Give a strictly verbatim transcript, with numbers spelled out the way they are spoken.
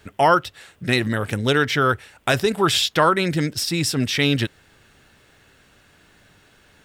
art, Native American literature. I think we're starting to see some changes.